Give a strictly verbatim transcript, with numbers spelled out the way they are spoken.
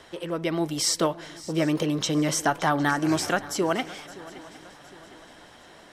E lo abbiamo visto, ovviamente l'incendio è stata una dimostrazione.